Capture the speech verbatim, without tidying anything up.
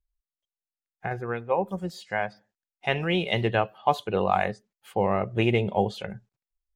As a result of his stress, Henry ended up hospitalized for a bleeding ulcer.